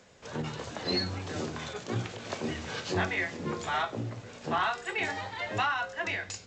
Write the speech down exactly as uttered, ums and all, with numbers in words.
Come here. Bob. Bob, come here. Bob, come here.